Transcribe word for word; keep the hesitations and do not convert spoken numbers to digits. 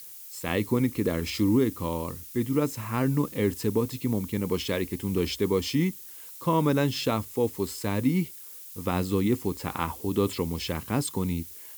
سعی کنید که در شروع کار به دور از هر نوع ارتباطی که ممکنه با شریکتون داشته باشید کاملا شفاف و صریح وظایف و تعهدات رو مشخص کنید